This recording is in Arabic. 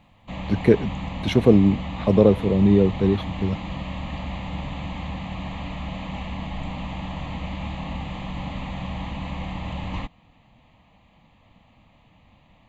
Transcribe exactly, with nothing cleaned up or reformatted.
تك... تشوف الحضارة الفرعونية والتاريخ وكده.